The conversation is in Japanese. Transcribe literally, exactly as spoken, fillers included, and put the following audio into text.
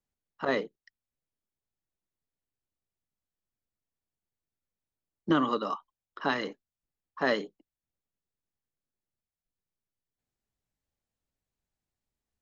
はい。なるほど。はい。はい。